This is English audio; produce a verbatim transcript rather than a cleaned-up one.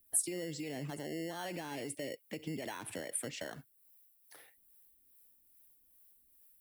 Steelers unit has a lot of guys that, that can get after it for sure.